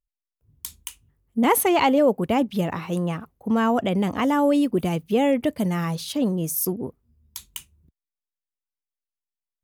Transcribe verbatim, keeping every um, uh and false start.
Na sayi alewa guda biyar a hanya, kuma waɗannan alawoyi guda biyar duka na shanye su.